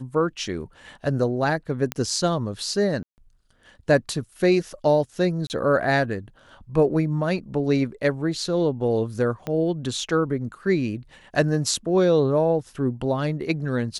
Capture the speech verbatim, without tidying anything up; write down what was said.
virtue, and the lack of it the sum of sin. That to faith all things are added, but we might believe every syllable of their whole disturbing creed, and then spoil it all through blind ignorance